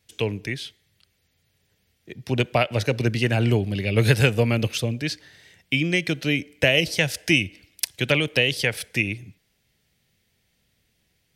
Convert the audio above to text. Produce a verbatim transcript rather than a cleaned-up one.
χρηστών της, που δεν, βασικά που δεν πηγαίνει αλλού με λίγα λόγια τα δεδομένα των χρηστών της, είναι και ότι τα έχει αυτή. Και όταν λέω τα έχει αυτή,